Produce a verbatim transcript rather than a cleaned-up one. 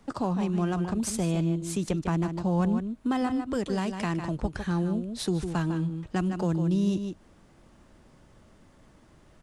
ขอให้หมอลำคำแสนสีจำปานครมาลำเปิดรายการของพวกเขาสู่ฟังลำก่อนนี้